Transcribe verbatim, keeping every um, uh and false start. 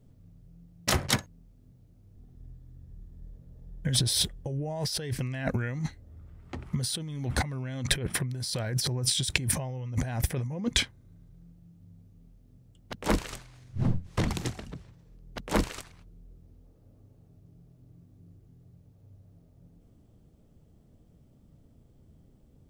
There's a, a wall safe in that room. I'm assuming we'll come around to it from this side, so let's just keep following the path for the moment.